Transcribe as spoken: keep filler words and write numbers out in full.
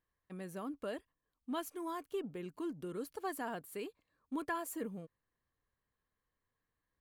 Amazon پر مصنوعات کی بالکل درست وضاحت سے متاثر ہوں۔